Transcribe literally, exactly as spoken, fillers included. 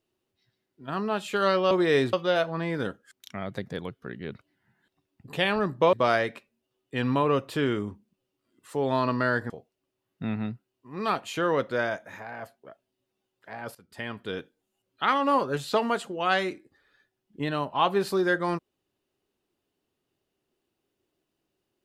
I'm not sure I love that one either. I think they look pretty good. Cameron boat bike in Moto two, full on American. Mm-hmm. I'm not sure what that half ass attempt at. I don't know. There's so much white. You know, obviously they're going.